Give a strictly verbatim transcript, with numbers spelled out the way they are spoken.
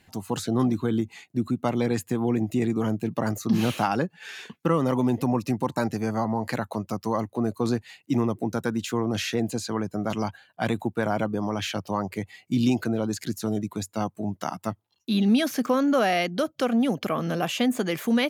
forse non di quelli di cui parlereste volentieri durante il pranzo di Natale, però è un argomento molto importante. Vi avevamo anche raccontato alcune cose in una puntata di Ci vuole una scienza, e se volete andarla a recuperare abbiamo lasciato anche il link nella descrizione di questa puntata. Il mio secondo è Doctor Neutron, la scienza del fumetto,